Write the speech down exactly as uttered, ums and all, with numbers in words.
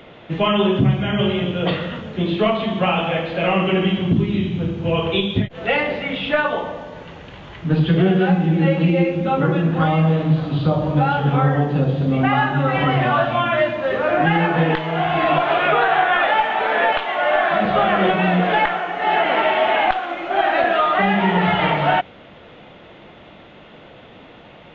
Funneled it primarily into construction projects that aren't going to be completed for eight, ten. Nancy Shovel. Mister Goodman, you can leave written comments to supplement your verbal testimony.